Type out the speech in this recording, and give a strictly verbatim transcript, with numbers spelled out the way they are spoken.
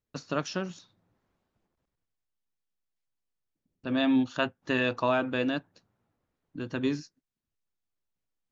structures. تمام، خدت قواعد بيانات database.